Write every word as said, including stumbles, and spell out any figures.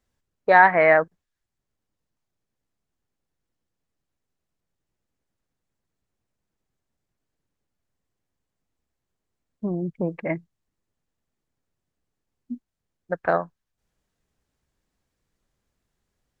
क्या है अब। हम्म, ठीक है। बताओ।